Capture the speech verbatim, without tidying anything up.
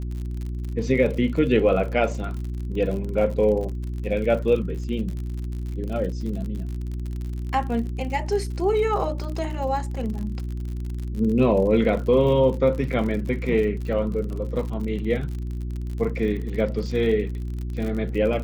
Ese gatico llegó a la casa y era un gato, era el gato del vecino, de una vecina mía. Ah, pero ¿el gato es tuyo o tú te robaste el gato? No, el gato prácticamente que, que abandonó la otra familia porque el gato se, se me metía a la